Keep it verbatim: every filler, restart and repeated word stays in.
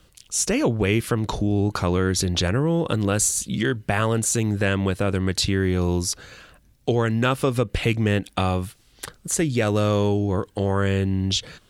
Stay away from cool colors in general unless you're balancing them with other materials or enough of a pigment of, let's say, yellow or orange